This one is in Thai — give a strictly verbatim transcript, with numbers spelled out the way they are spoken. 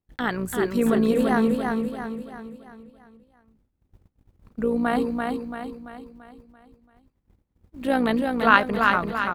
อ่านหนังสือพิมพ์วันนี้หรือยังรู้ไหมเรื่องนั้นเรื่องกลายเป็นข่าว